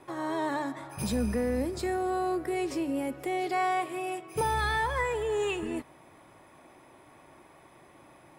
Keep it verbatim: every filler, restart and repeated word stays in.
जुग जुग जियत रहे।